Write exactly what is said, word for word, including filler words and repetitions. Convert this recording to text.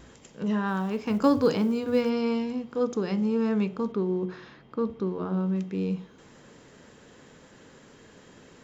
ya you can go to anywhere go to anywhere may go to go to uh maybe